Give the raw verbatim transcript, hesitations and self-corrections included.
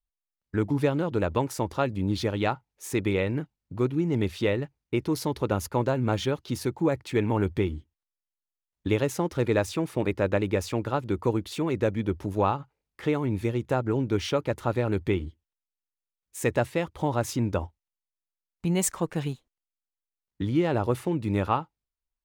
Le gouverneur de la Banque centrale du Nigeria, C B N, Godwin Emefiele, est au centre d'un scandale majeur qui secoue actuellement le pays. Les récentes révélations font état d'allégations graves de corruption et d'abus de pouvoir, créant une véritable onde de choc à travers le pays. Cette affaire prend racine dans une escroquerie liée à la refonte du Naira,